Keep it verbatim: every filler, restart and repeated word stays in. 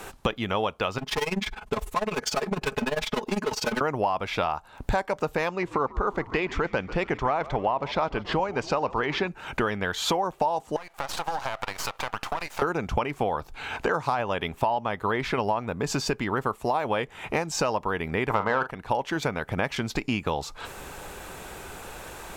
But you know what doesn't change? The fun and excitement at the National Eagle Center in Wabasha. Pack up the family for a perfect day trip and take a drive to Wabasha to join the celebration during their Soar Fall Flight Festival happening September twenty-third and twenty-fourth. They're highlighting fall migration along the Mississippi River Flyway and celebrating Native American cultures and their connections to eagles.